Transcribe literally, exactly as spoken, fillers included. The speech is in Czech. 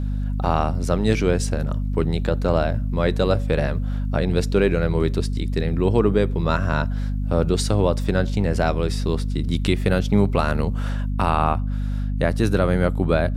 a zaměřuje se na podnikatele, majitele firem a investory do nemovitostí, kterým dlouhodobě pomáhá dosahovat finanční nezávislosti díky finančnímu plánu. A já tě zdravím, Jakube,